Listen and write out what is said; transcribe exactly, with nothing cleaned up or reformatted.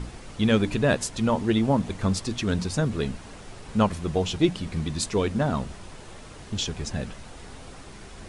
You know, the cadets do not really want the Constituent Assembly. Not if the Bolsheviki can be destroyed now. He shook his head.